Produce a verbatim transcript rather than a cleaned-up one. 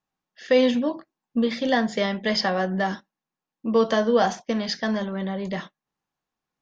Facebook bijilantzia enpresa bat da, bota du azken eskandaluen harira.